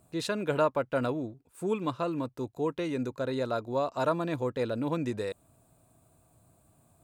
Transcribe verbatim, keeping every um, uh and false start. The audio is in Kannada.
ಕಿಶನ್ಗಢ ಪಟ್ಟಣವು ಫೂಲ್ ಮಹಲ್ ಮತ್ತು ಕೋಟೆ ಎಂದು ಕರೆಯಲಾಗುವ ಅರಮನೆ ಹೋಟೆಲ್ ಅನ್ನು ಹೊಂದಿದೆ.